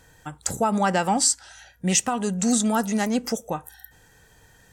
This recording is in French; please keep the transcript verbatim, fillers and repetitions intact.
trois mois d'avance, mais je parle de douze mois, d'une année. Pourquoi ?